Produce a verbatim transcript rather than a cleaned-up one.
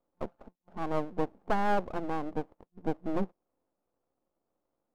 kind of this sob and then this, this mist